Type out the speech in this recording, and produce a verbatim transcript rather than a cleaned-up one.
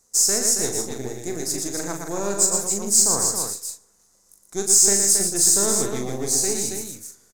It says here what you're going to be given. It says you're going to have words of insight. Good sense and discernment you will receive.